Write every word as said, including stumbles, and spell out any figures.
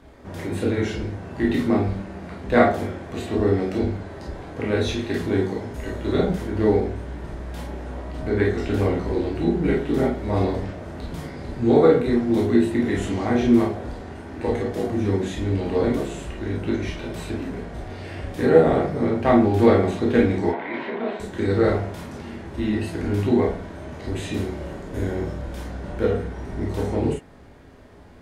cancellation, kaip tik man teko pastaruoju metu praleisti šiek tiek laiko lėktuve, pradėjau beveik aštuoniolika valandų lėktuve, mano nuovargį labai stipriai sumažino tokio pobūdžio ausinių naudojimas, kurie turi šitą savybę. Yra tam naudojamas kotelniko principas, tai yra į stiprintuvą ausinių per mikrofonus